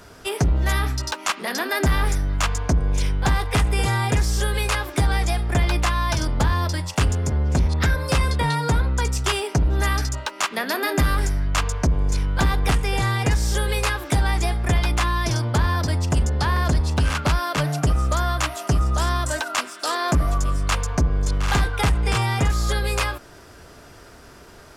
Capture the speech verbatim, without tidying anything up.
На-на-на-на. Пока ты орешь, у меня в голове пролетают бабочки. А мне до лампочки. На-на-на-на. Пока ты орешь, у меня в голове пролетают бабочки. Бабочки, бабочки, бабочки, бабочки, бабочки. Пока ты орешь, у меня